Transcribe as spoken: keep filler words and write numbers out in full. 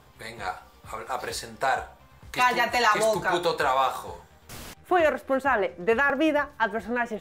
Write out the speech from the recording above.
Venga, a, a presentar. Cállate la boca. Es tu puto trabajo. Foi o responsable de dar vida a personaxes